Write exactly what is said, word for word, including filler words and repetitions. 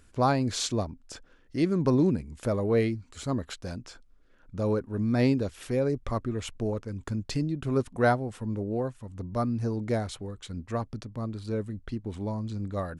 Flying slumped. Even ballooning fell away to some extent, though it remained a fairly popular sport and continued to lift gravel from the wharf of the Bun Hill Gas Works and drop it upon deserving people's lawns and gardens.